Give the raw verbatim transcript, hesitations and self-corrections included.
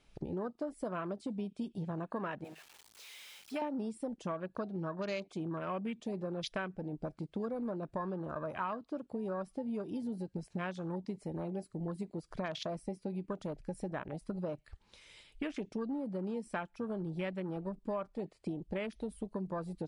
minut. Sa vama će biti Ivana Komadina. Ja nisam čovek od mnogo reči i moj običaj da na štampanim partiturama napomene ovaj autor koji je ostavio izuzetno snažan uticaj na englesku muziku s kraja šesnaestog i početka sedamnaestog veka. Još je čudnije da nije sačuvan ni jedan njegov portret, tim pre što su kompozitor